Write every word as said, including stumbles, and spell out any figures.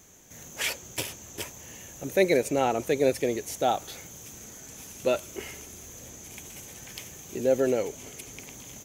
I'm thinking it's not. I'm thinking it's going to get stopped. But you never know.